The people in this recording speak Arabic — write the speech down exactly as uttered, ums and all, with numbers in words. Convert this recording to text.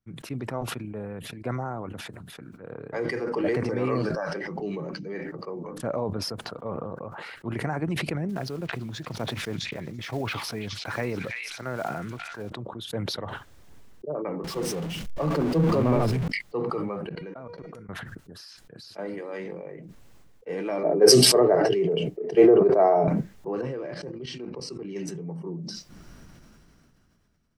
التيم بتاعه في ال- في الجامعة ولا في ال- في ال- حاجة كده كلية طيران الأكاديمية. بتاعة الحكومة، أكاديمية الحكومة. اه بالظبط، اه اه اه. واللي كان عاجبني فيه كمان، عايز اقول لك، الموسيقى بتاعت الفيلم، يعني مش هو شخصيا، تخيل بقى. بس انا لا، ام نوت توم كروز فان بصراحة. لا لا بتهزر، اه كان توب جان والله العظيم. مافريك، توب جان مافريك اه، توب اللي- جان مافريك، يس يس. ايوه ايوه ايوه. إيه، لا لا لازم تتفرج على التريلر، التريلر بتاع، هو ده هيبقى اخر ميشن امبوسيبل ينزل المفروض.